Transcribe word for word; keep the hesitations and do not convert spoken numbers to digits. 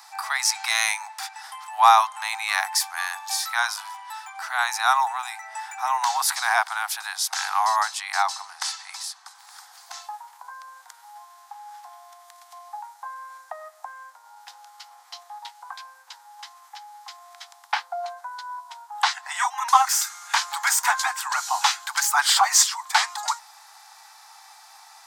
crazy gang, wild maniacs, man. These guys are crazy. I don't really, I don't know what's gonna happen after this, man. R R G Alchemist, peace. Hey, Junge Max, du bist kein Battle-Rapper. Du bist ein Scheiß-Student und